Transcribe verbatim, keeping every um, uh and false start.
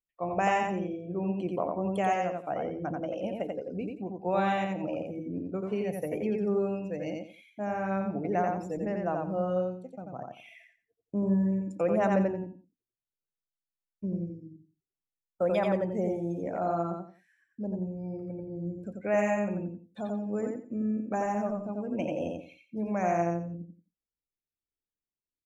Còn ba thì luôn kỳ vọng con trai là phải mạnh mẽ, phải tự biết vượt qua, còn mẹ thì đôi khi là sẽ yêu thương, sẽ, a, mũi lòng, sẽ mềm lòng hơn, chắc là vậy. Ừm, ở nhà mình ừm, ở nhà mình thì, ờ, mình mình thực ra mình thân với, ưm, ba hơn thân với mẹ, nhưng mà